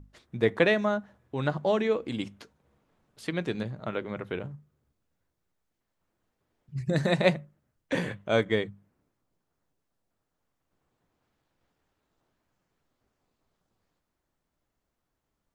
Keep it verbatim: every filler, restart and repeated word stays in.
de crema, unas Oreo y listo. ¿Sí me entiendes a lo que me refiero? Ok.